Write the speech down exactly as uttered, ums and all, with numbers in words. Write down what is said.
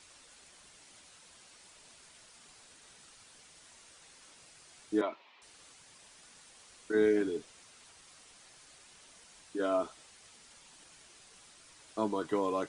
Yeah, really. Yeah. Oh my god, I